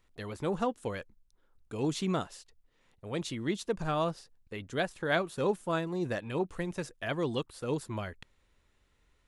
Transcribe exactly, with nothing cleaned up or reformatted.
There was no help for it. Go she must. And when she reached the palace, they dressed her out so finely that no princess ever looked so smart.